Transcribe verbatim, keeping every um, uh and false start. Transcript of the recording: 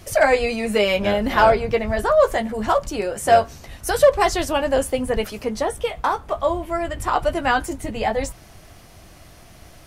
are you using yeah, and how yeah. are you getting results and who helped you? So yeah. social pressure is one of those things that if you can just get up over the top of the mountain to the other side,